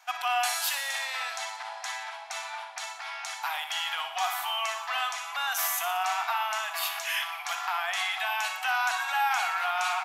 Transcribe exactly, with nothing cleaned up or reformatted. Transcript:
I need a watt for a massage, but I data Lara.